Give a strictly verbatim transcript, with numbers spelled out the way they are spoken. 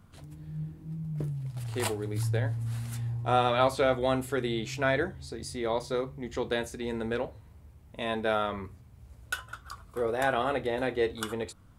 cable release there. Um, I also have one for the Schneider, so you see also neutral density in the middle. And um, throw that on again, I get even